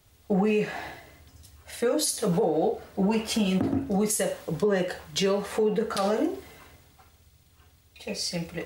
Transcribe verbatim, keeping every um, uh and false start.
we first of all we tint with a black gel food coloring. Just simply